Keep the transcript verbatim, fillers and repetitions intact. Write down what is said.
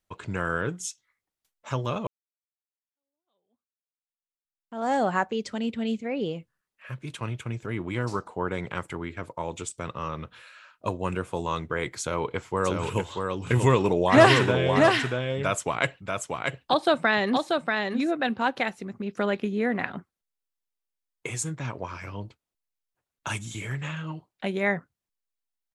book nerds. Hello. Hello. Happy twenty twenty-three. Happy twenty twenty-three. We are recording after we have all just been on a wonderful long break. So if we're so a little, if we're a little, if we're a little wild today, wild today, that's why. That's why. Also, friends. Also, friends. You have been podcasting with me for like a year now. Isn't that wild? A year now? A year.